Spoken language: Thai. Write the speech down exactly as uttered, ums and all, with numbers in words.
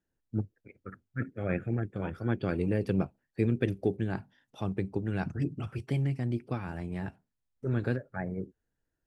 มันมาจอยเข้ามาจอยเข้ามาจอยเรื่อยๆจนแบบเฮ้ยมันเป็นกลุ่มนึงอะพอมันเป็นกลุ่มนึงละเฮ้ยเราไปเต้นด้วยกันดีกว่าอะไรเงี้ยซึ่งมันก็จะไป